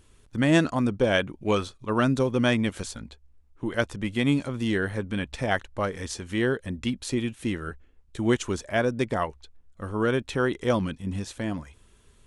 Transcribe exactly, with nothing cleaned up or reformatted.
The man on the bed was Lorenzo the Magnificent, who at the beginning of the year had been attacked by a severe and deep-seated fever, to which was added the gout, a hereditary ailment in his family.